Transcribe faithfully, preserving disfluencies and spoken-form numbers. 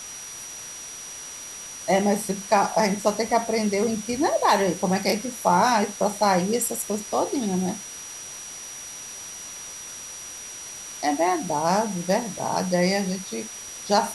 É, mas se ficar, a gente só tem que aprender o itinerário, aí, como é que a gente faz para sair, essas coisas todinhas, né? É verdade, verdade. Aí a gente já